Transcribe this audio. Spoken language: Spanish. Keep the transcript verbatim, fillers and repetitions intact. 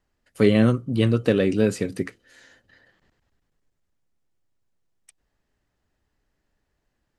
Fue yendo- yéndote a la isla desértica.